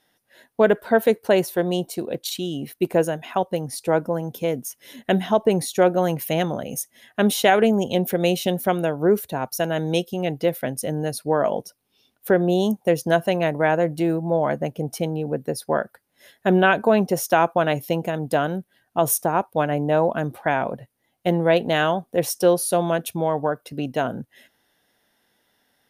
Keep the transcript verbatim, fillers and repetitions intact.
What a perfect place for me to achieve, because I'm helping struggling kids. I'm helping struggling families. I'm shouting the information from the rooftops, and I'm making a difference in this world. For me, there's nothing I'd rather do more than continue with this work. I'm not going to stop when I think I'm done. I'll stop when I know I'm proud. And right now, there's still so much more work to be done.